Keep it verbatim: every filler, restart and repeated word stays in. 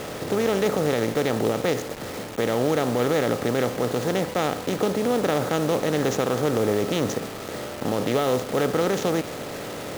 Estuvieron lejos de la victoria en Budapest, pero auguran volver a los primeros puestos en Spa y continúan trabajando en el desarrollo del doble de quince, motivados por el progreso